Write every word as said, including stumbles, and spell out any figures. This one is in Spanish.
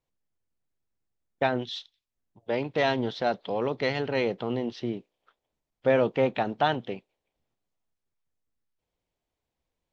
Can- veinte años, o sea, todo lo que es el reggaetón en sí. Pero qué cantante.